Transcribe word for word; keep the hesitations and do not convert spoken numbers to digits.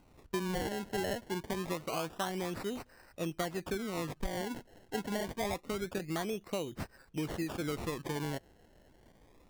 been known to less in terms of our finances and budgeting as parents. International Accredited Money Coach. We'll see you for the short term.